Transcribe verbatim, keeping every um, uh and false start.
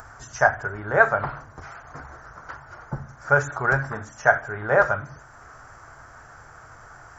chapter eleven, First Corinthians chapter eleven,